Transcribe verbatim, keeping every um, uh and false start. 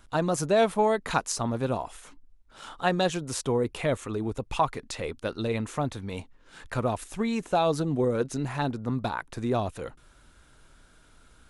I must therefore cut some of it off. I measured the story carefully with a pocket tape that lay in front of me, cut off three thousand words and handed them back to the author.